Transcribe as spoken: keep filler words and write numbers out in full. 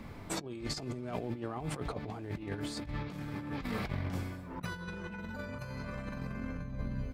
hopefully something that will be around for a couple hundred years.